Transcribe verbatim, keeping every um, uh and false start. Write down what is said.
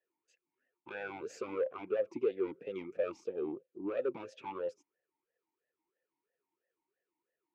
Um, so I'd love to get your opinion first of all. What are the best genres